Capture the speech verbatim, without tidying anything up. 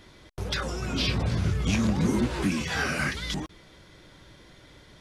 Touch. You won't be hurt.